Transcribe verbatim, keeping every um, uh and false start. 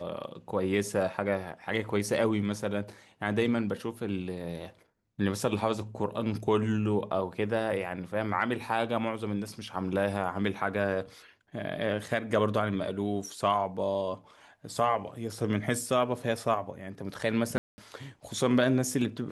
كويسة، حاجة حاجة كويسة قوي مثلا. يعني دايما بشوف ال- اللي مثلا اللي حافظ القرآن كله أو كده، يعني فاهم، عامل حاجة معظم الناس مش عاملاها، عامل حاجة آه، خارجة برضو عن المألوف، صعبة. صعبة هي أصلا من حيث صعبة، فهي صعبة. يعني أنت متخيل مثلا، خصوصا بقى الناس اللي بتبقى